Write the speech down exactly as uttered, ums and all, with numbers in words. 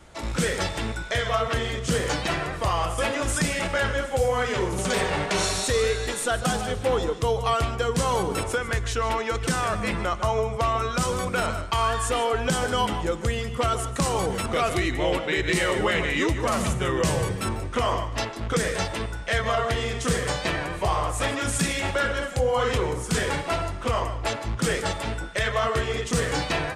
Every trip, fasten your seatbelt before you slip. Take this advice before you go on the road, so make sure your car is not overload. Also learn up your green cross code, cause we won't be there when you cross the road. Clump, click, every trip, fasten your seatbelt before you slip. Clump, click, every trip.